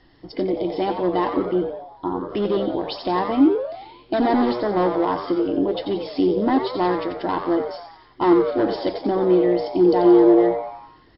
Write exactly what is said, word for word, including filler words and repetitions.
It's been an example of that would be um, beating or stabbing. And then there's the low velocity, in which we see much larger droplets, um, four to six millimeters in diameter.